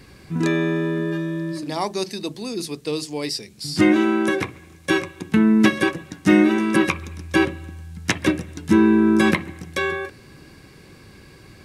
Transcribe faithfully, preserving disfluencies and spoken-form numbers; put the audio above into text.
So now I'll go through the blues with those voicings.